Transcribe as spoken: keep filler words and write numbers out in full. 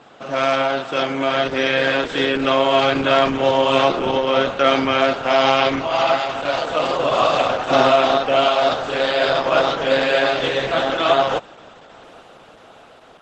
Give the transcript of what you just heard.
ทาสมเหสิโนนะโมพุทธมธัมมัสสะภะคะวะโตเสวะเต